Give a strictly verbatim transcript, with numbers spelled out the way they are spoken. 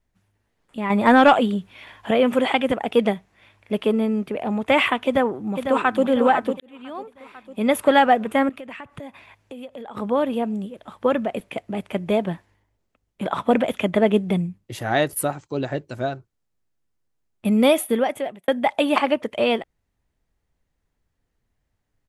يعني انا رأيي رأيي المفروض حاجة تبقى كده، لكن ان تبقى متاحة كده ومفتوحة طول الوقت وطول اليوم. الناس كلها بقت بتعمل كده. حتى الاخبار يا ابني، الاخبار بقت ك... بقت كدابة. الاخبار بقت كدابة جدا. اشاعات صح في كل حته فعلا. الناس دلوقتي بقت بتصدق اي حاجة بتتقال.